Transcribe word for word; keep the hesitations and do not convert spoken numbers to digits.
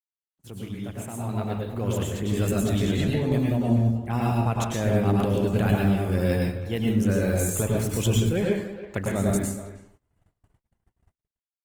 Zrobili tak samo, nawet gorzej, czyli zaznaczyli, że nie było wiadomo, a paczkę mam do odebrania w jednym ze sklepów spożywczych, tak zwanym